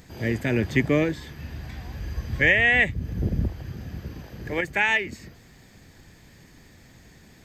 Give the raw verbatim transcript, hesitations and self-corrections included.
Ahí están los chicos. ¡Eh! ¿Cómo estáis?